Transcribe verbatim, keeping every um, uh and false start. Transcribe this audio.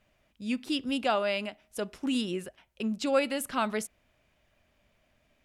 You keep me going. So please enjoy this conversation.